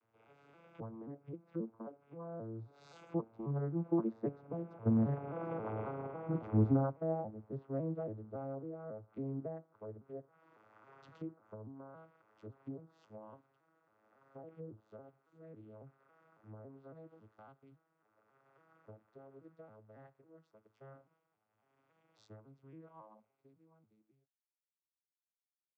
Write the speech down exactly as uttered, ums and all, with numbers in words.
One minute picture cut was fourteen forty-six bytes per minute, which was not bad. At this range, I had to dial the R F gain back quite a bit to keep from uh, just being swamped by his uh, radio. Mine was unable to copy, but uh, with a dial back, it works like a charm. seven three all, K B one B B.